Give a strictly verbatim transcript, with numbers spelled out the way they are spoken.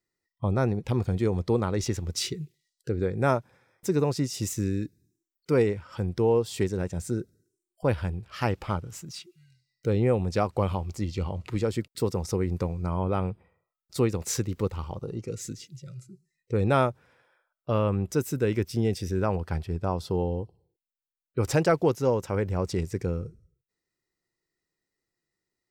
哦，那你们他们可能觉得我们多拿了一些什么钱，对不对？那这个东西其实对很多学者来讲是会很害怕的事情，对，因为我们只要管好我们自己就好，我们不需要去做这种社会运动，然后让做一种吃力不讨好的一个事情，这样子。对，那嗯，这次的一个经验其实让我感觉到说，有参加过之后才会了解这个